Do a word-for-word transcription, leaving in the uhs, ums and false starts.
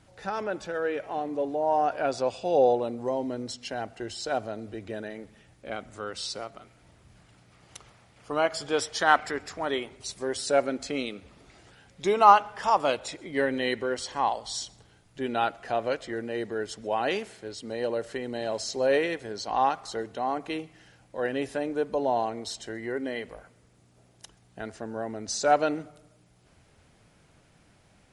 Commentary on the law as a whole in Romans chapter seven, beginning at verse seven. From Exodus chapter twenty, verse seventeen. Do not covet your neighbor's house. Do not covet your neighbor's wife, his male or female slave, his ox or donkey, or anything that belongs to your neighbor. And from Romans seven,